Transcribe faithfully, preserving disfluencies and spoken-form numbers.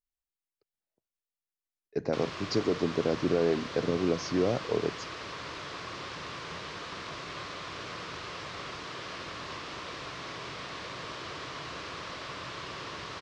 Eta gorputzeko tenperaturaren erregulazioa hobetzea.